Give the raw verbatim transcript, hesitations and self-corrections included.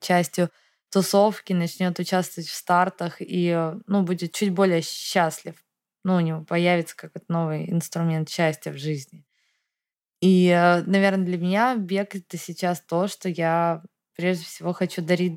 частью тусовки, начнет участвовать в стартах и, ну, будет чуть более счастлив. Ну, у него появится какой-то новый инструмент счастья в жизни. И, наверное, для меня бег — это сейчас то, что я прежде всего хочу дарить